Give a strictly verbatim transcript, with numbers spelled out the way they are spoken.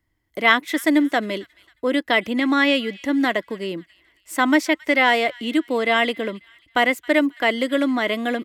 രാക്ഷസനും തമ്മിൽ ഒരു കഠിനമായ യുദ്ധം നടക്കുകയും സമശക്തരായ ഇരു പോരാളികളും പരസ്പരം കല്ലുകളും മരങ്ങളും